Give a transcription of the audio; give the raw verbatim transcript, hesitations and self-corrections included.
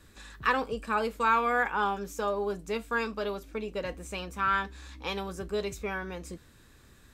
I don't eat cauliflower, um, so it was different, but it was pretty good at the same time, and it was a good experiment to